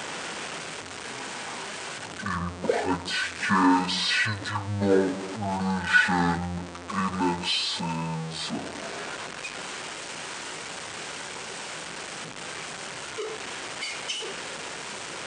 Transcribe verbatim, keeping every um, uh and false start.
pratiquait assidûment le jeûne et l'ascèse.